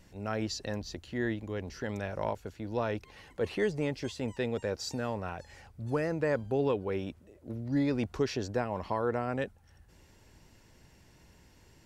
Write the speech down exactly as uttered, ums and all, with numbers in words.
nice and secure. You can go ahead and trim that off if you like. But here's the interesting thing with that Snell knot. When that bullet weight really pushes down hard on it,